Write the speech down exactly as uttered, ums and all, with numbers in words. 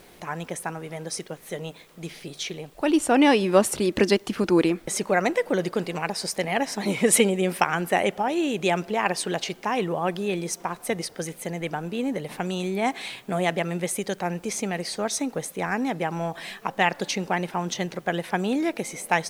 che stanno vivendo situazioni difficili. Quali sono i vostri progetti futuri? Sicuramente quello di continuare a sostenere i segni di infanzia e poi di ampliare sulla città i luoghi e gli spazi a disposizione dei bambini, delle famiglie. Noi abbiamo investito tantissime risorse in questi anni, abbiamo aperto cinque anni fa un centro per le famiglie che si sta